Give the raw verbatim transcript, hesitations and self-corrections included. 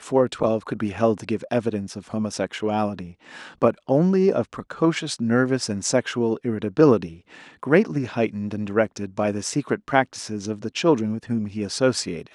four twelve could be held to give evidence of homosexuality, but only of precocious nervous and sexual irritability, greatly heightened and directed by the secret practices of the children with whom he associated.